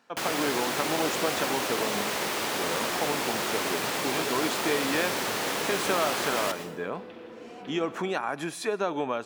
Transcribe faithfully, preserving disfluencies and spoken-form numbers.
팔구일공 단문 오십 원 장문 백 원 콩은 공짜고요. 오늘 노이스데이의 캐세라세라인데요. 이 열풍이 아주 세다고 말씀